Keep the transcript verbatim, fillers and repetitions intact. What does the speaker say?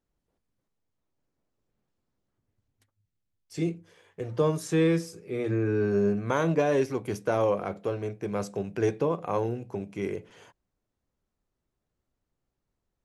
Sí, entonces el manga es lo que está actualmente más completo, aún con que